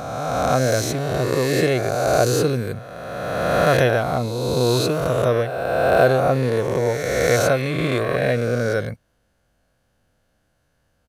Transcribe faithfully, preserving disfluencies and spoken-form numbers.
आङो गासैबो जिरायगोन आरो सोलोंगोन। नाथाय दा आं न'आवसो थाबथाबाय आरो आंनि लेपटपआव लेक्सारनि भिडिअ नायनो गोनां जादों।